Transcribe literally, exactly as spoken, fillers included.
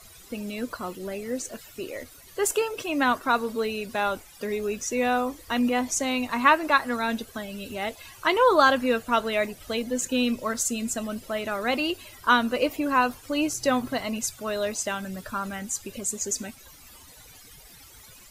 something new called Layers of Fear. This game came out probably about three weeks ago, I'm guessing. I haven't gotten around to playing it yet. I know a lot of you have probably already played this game or seen someone play it already, um, but if you have, please don't put any spoilers down in the comments because this is my